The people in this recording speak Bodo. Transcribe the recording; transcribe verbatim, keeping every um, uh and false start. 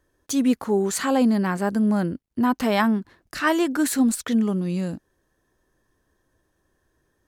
टिभिखौ सालायनो नाजादोंमोन, नाथाय आं खालि गोसोम स्क्रिनल' नुयो।